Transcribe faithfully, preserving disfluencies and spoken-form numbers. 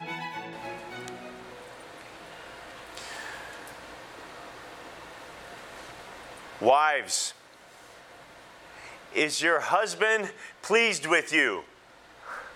Wives, is your husband pleased with you?